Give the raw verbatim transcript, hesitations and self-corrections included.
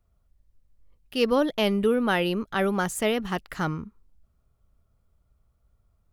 কেৱল এন্দুৰ মাৰিম আৰু মাছেৰে ভাত খাম